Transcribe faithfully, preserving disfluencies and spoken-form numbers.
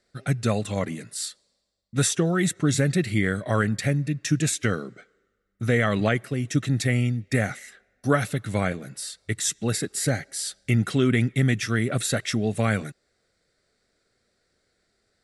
adult audience. The stories presented here are intended to disturb. They are likely to contain death, graphic violence, explicit sex, including imagery of sexual violence.